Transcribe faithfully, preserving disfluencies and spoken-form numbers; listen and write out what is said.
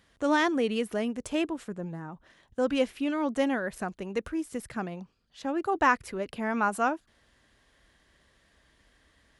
The landlady is laying the table for them now. There'll be a funeral dinner or something. The priest is coming. Shall we go back to it, Karamazov?